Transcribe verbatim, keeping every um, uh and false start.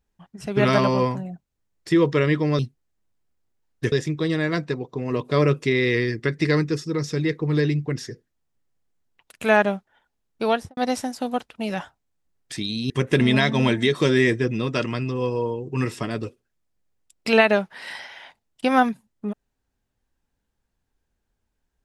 Se pierde la No, oportunidad. sí, pues, pero a mí como después de cinco años en adelante, pues como los cabros que prácticamente su salida es como la delincuencia. Claro, igual se merecen su oportunidad. Sí, pues terminaba como el Mm, viejo de Death Note armando un orfanato. claro, ¿qué más?